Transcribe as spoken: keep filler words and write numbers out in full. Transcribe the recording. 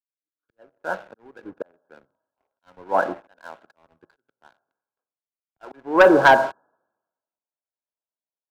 creator and all that he gave them, and were rightly sent out of the garden because of that. Uh, we've already had